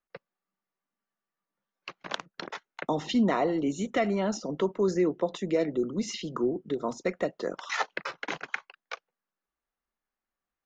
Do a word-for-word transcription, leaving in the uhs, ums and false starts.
En finale, les Italiens sont opposés au Portugal de Luís Figo devant spectateurs.